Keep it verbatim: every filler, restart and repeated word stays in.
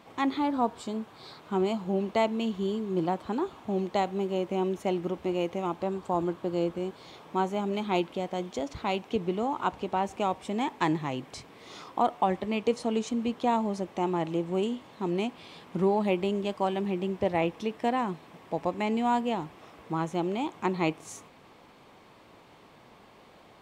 Unhide option हमें home tab में ही मिला था ना, होम टैब में गए थे हम, सेल ग्रुप में गए थे, वहाँ पे हम फॉर्मेट पे गए थे, वहाँ से हमने हाइड किया था। जस्ट हाइड के बिलो आपके पास क्या ऑप्शन है, अनहाइड। और ऑल्टरनेटिव सॉल्यूशन भी क्या हो सकता है हमारे लिए, वही हमने रो हेडिंग या कॉलम हेडिंग पे राइट क्लिक करा, पॉपअप मेन्यू आ गया, वहाँ से हमने अनहाइड